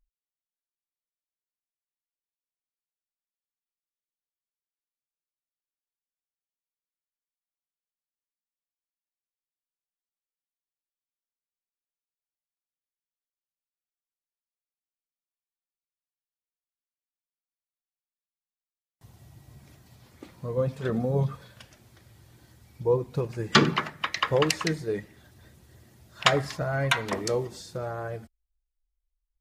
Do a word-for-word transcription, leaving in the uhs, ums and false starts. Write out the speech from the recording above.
We're going to remove both of the hoses, the high side and the low side.